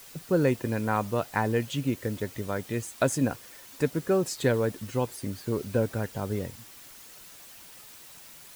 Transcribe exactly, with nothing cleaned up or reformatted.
ꯑꯄ ꯂꯩꯇꯅ ꯅꯥꯕ ꯑꯦꯂꯔꯖꯤꯒꯤ ꯀꯟꯖꯪꯇꯤꯚꯥꯏꯇꯤꯁ ꯑꯁꯤꯅ ꯇꯤꯄꯤꯀꯦꯜ ꯁ꯭ꯇꯦꯔꯣꯏꯗ ꯗ꯭ꯔꯣꯞꯁꯤꯡꯁꯨ ꯗꯔꯀꯥꯔ ꯇꯥꯕ ꯌꯥꯏ꯫